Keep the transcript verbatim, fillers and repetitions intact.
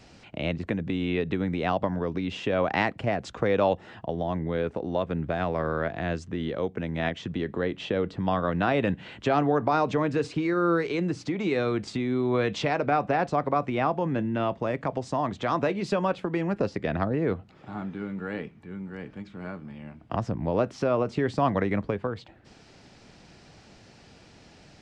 And he's going to be doing the album release show at Cat's Cradle along with Love and Valor as the opening act. Should be a great show tomorrow night. And John Ward-Bile joins us here in the studio to uh, chat about that, talk about the album, and uh, play a couple songs. John, thank you so much for being with us again. How are you? I'm doing great. Doing great. Thanks for having me, Aaron. Awesome. Well, let's uh, let's hear a song. What are you going to play first?